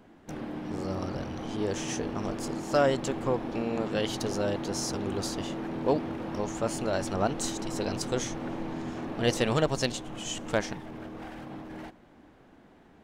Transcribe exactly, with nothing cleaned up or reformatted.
So, dann hier schön nochmal zur Seite gucken. Rechte Seite ist irgendwie lustig. Oh, aufpassen, da ist eine Wand. Die ist ja ganz frisch. Und jetzt werden wir hundertprozentig crashen.